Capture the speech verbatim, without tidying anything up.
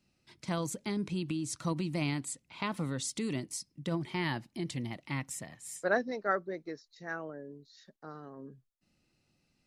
tells M P B's Kobe Vance half of her students don't have internet access. But I think our biggest challenge um,